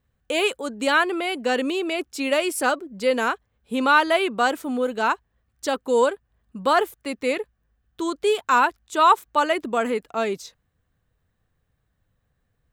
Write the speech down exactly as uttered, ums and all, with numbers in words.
एहि उद्यानमे गर्मीमे चिड़ैसब जेना हिमालयी बर्फ मुर्गा, चकोर, बर्फ तितिर, तूती आ चॉफ पलैत बढ़ैत अछि।